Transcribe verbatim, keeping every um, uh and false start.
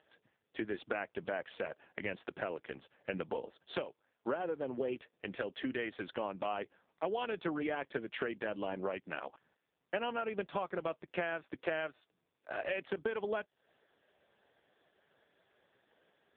to this back-to-back set against the Pelicans and the Bulls. So rather than wait until two days has gone by, I wanted to react to the trade deadline right now. And I'm not even talking about the Cavs. The Cavs, uh, it's a bit of a let.